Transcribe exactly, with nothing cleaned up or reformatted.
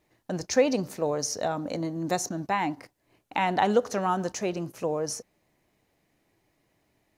on the trading floors um, in an investment bank. And I looked around the trading floors.